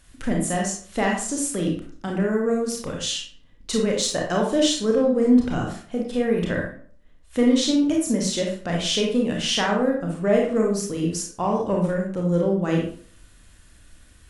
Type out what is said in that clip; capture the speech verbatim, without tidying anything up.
Princess fast asleep under a rose bush, to which the elfish little wind puff had carried her, finishing its mischief by shaking a shower of red rose leaves all over the little white